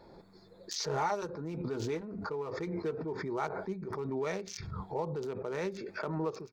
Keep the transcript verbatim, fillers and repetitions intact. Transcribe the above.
S'ha de tenir present que l'efecte profilàctic redueix o desapareix amb la suspensió.